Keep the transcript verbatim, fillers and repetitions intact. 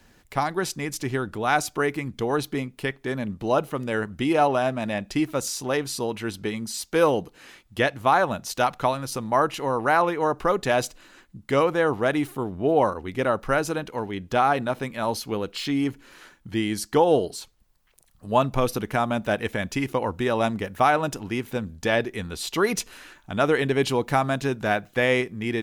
Congress needs to hear glass breaking, doors being kicked in, and blood from their B L M and Antifa slave soldiers being spilled. Get violent. Stop calling this a march or a rally or a protest. Go there ready for war. We get our president or we die. Nothing else will achieve these goals. One posted a comment that if Antifa or B L M get violent, leave them dead in the street. Another individual commented that they needed